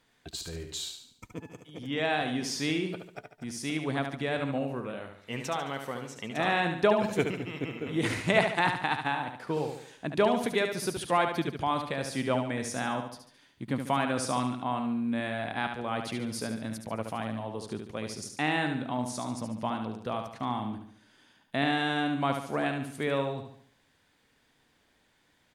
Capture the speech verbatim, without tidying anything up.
States. Yeah, you see? You see, we have to get them over there. In time, my friends, in time. And don't... yeah, cool. And don't forget to subscribe to the podcast so you don't miss out. You can find us on, on uh, Apple iTunes and, and Spotify and all those good places. And on sons on vinyl dot com. And my friend Phil...